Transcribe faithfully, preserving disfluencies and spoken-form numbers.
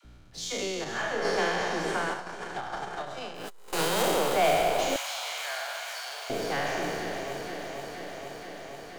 是拿着枪去他小训，在下去。